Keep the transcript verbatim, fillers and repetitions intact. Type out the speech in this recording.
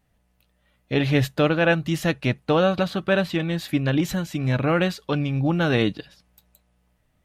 El gestor garantiza que todas las operaciones finalizan sin errores o ninguna de ellas.